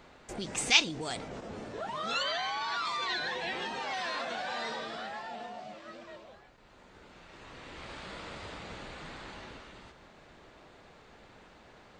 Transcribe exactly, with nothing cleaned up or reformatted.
Squeak said he would.